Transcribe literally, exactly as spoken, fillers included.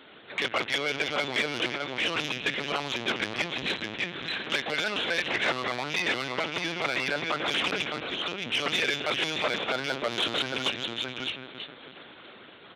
que el Partido Verde fue al gobierno, yo fui al gobierno, de que fuéramos independientes, independientes. ¿Recuerdan ustedes que Carlos Ramón lideró el partido para ir al Pacto Histórico? Yo lideré el partido para estar en el Pacto Histórico.